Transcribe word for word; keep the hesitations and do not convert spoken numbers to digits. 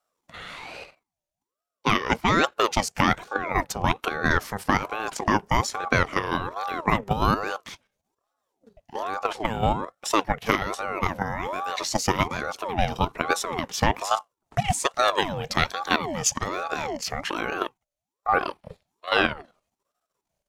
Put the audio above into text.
Yeah, I feel like they just got her to wonder for five minutes about this and about how, you know, my boy, like, you know, there's no sacred cows or whatever, and then they just decided there was going to be a whole premise of an episode, because basically they only talked about this other than surgery, right? I,